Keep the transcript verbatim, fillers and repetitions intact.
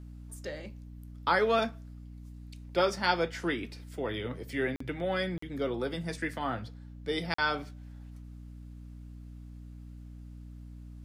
Day. Iowa does have a treat for you. If you're in Des Moines, you can go to Living History Farms. They have